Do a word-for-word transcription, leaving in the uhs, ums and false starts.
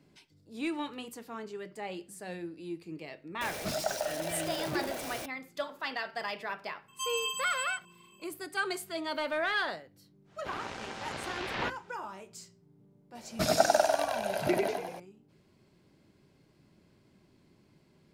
You want me to find you a date so you can get married? And then... Stay in London so my parents don't find out that I dropped out. See, that is the dumbest thing I've ever heard. Well, I think that sounds about right. But it's hard, actually.